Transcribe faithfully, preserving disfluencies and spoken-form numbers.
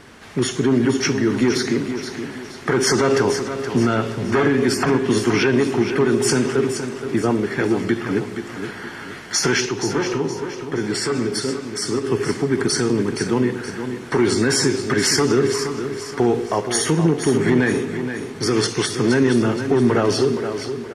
господин Любчо Георгиевски, председател на дерегистрираното сдружение Културен център Иван Михайлов Битоля, срещу когото преди седмица съдът в Република Северна Македония произнесе присъда по абсурдното обвинение за разпространение на омраза